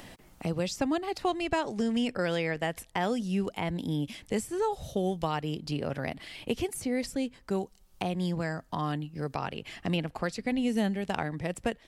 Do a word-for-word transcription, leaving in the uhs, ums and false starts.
I wish someone had told me about Lume earlier. That's L U M E. This is a whole body deodorant. It can seriously go anywhere on your body. I mean, of course, you're going to use it under the armpits, but